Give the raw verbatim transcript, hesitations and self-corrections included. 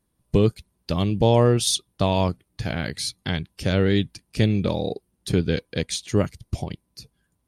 booked Dunbar's dog tags and carried Kendall to the extract point.